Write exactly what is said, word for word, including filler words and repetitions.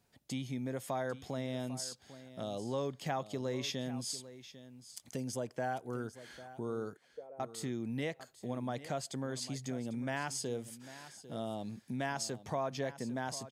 dehumidifier, dehumidifier plans, plans uh, load calculations, uh, load calculations, things like that. We're like that. we're out to Nick, out to one of my Nick, customers. Of my He's doing customers. a massive, doing a massive, um, massive um, project massive in Massachusetts.